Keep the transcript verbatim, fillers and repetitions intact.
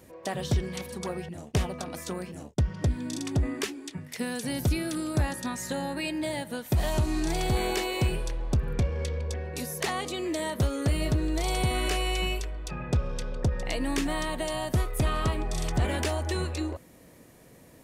that I shouldn't have to worry, no, not about my story, no. Cause it's you who writes my story, never felt me. You said you never leave me. Ain't no matter the time that I go through you.